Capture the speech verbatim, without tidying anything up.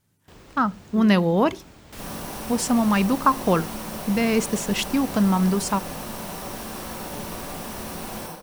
A, uneori o să mă mai duc acolo. Ideea este să știu când m-am dus acolo.